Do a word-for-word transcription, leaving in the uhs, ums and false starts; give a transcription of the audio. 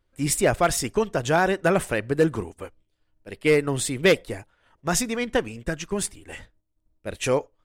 ti stia a farsi contagiare dalla febbre del groove, perché non si invecchia, ma si diventa vintage con stile. Perciò